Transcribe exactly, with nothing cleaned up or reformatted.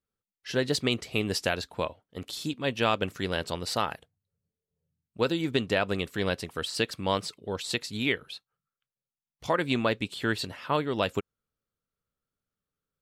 Should I just maintain the status quo and keep my job and freelance on the side? Whether you've been dabbling in freelancing for six months or six years, part of you might be curious in how your life would